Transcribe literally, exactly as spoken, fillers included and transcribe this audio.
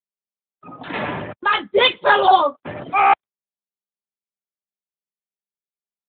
My dick fell off!